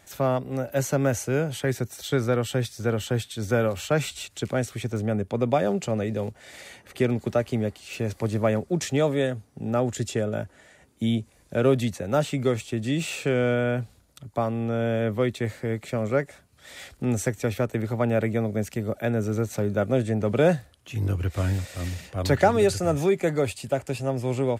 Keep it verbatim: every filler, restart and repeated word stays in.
es em esy sześćset trzy zero sześć zero sześć zero sześć. Czy Państwu się te zmiany podobają? Czy one idą w kierunku takim, jakich się spodziewają uczniowie, nauczyciele i rodzice? Nasi goście dziś, pan Wojciech Książek, Sekcja Oświaty i Wychowania Regionu Gdańskiego N S Z Z Solidarność. Dzień dobry. Dzień dobry panią. Pan, panu, Czekamy jeszcze dobry. na dwójkę gości. Tak to się nam złożyło